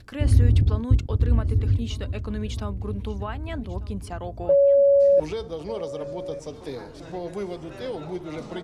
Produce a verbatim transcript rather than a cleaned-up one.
Підкреслюють, планують отримати технічно-економічне обґрунтування до кінця року. Уже должно разработаться ТЭО. По выводу ТЭО будет уже принято